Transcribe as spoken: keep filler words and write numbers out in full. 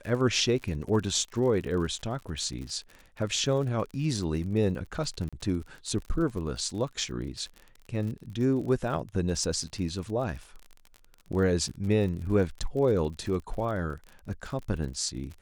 ever shaken or destroyed aristocracies have shown how easily men accustomed to superfluous luxuries can do without the necessities of life, whereas men who have toiled to acquire a competency